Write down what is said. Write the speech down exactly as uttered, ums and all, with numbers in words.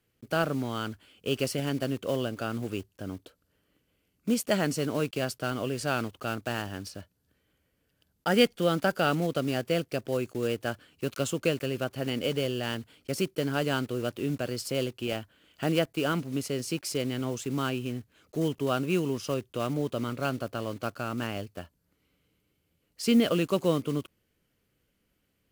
tarmoaan, eikä se häntä nyt ollenkaan huvittanut. Mistä hän sen oikeastaan oli saanutkaan päähänsä? Ajettuaan takaa muutamia telkkäpoikueita, jotka sukeltelivat hänen edellään ja sitten hajaantuivat ympäri selkiä, hän jätti ampumisen sikseen ja nousi maihin, kuultuaan viulun soittoa muutaman rantatalon takaa mäeltä. Sinne oli kokoontunut